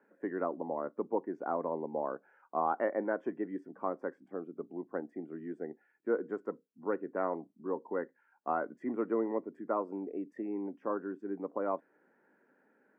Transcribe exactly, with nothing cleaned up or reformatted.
figured out Lamar, if the book is out on Lamar. Uh, and, and that should give you some context in terms of the blueprint teams are using. Just to break it down real quick, uh, the teams are doing what the two thousand eighteen Chargers did in the playoffs.